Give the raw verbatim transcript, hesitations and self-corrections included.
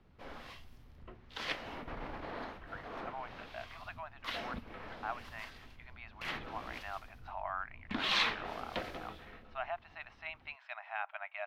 I've always said that. People that are going through divorce, I would say you can be as weird as you want right now because it's hard and you're trying to figure it all out right now. So I have to say the same thing's going to happen, I guess,